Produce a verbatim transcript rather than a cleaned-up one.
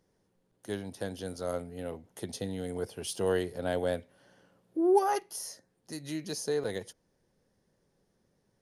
good intentions on, you know, continuing with her story. And I went, what did you just say? Like, I